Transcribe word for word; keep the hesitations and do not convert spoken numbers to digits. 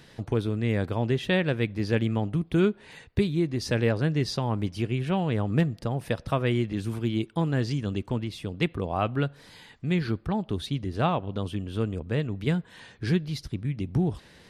Empoisonnés à grande échelle avec des aliments douteux, payer des salaires indécents à mes dirigeants et en même temps faire travailler des ouvriers en Asie dans des conditions déplorables, mais je plante aussi des arbres dans une zone urbaine ou bien je distribue des bourses.